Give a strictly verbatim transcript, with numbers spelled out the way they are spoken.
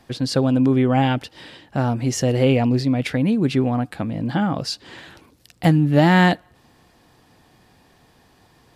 And so when the movie wrapped, um, he said, hey, I'm losing my trainee. Would you want to come in-house? And that